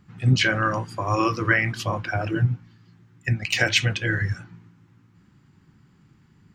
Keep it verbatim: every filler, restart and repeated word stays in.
in general, follow the rainfall pattern in the catchment area.